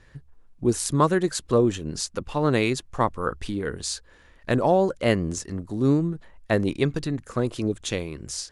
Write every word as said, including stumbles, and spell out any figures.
With smothered explosions, the Polonaise proper appears, and all ends in gloom and the impotent clanking of chains.